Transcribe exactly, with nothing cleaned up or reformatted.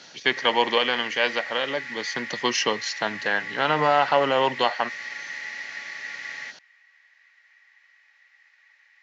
الفكرة برضو قال لي أنا مش عايز أحرق لك، بس أنت خش وتستمتع يعني. أنا بحاول برضو أحمل